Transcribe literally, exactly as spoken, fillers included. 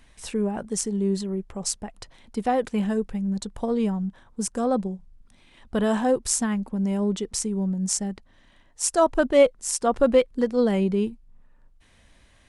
throughout this illusory prospect, devoutly hoping that Apollyon was gullible. But her hopes sank when the old gypsy woman said, "Stop a bit, stop a bit, little lady."